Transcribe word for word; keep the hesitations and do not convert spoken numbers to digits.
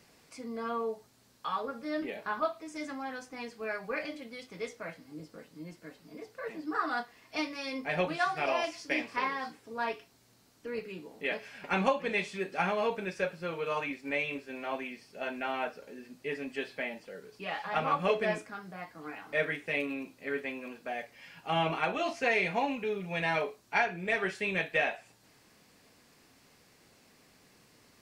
to know all of them. Yeah. I hope this isn't one of those things where we're introduced to this person and this person and this person and this person's mama, and then I hope we only actually have like three people. Yeah, I'm hoping it should. I'm hoping this episode with all these names and all these uh, nods isn't just fan service. Yeah, I um, hope I'm hoping it does come back around. Everything, everything comes back. Um, I will say, Home Dude went out. I've never seen a death